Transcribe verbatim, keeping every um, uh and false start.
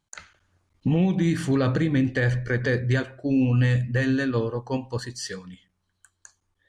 Moody fu la prima interprete di alcune delle loro composizioni.